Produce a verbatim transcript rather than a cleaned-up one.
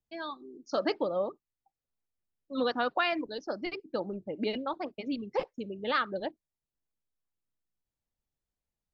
cái um, sở thích của tớ, một cái thói quen, một cái sở thích, kiểu mình phải biến nó thành cái gì mình thích thì mình mới làm được ấy.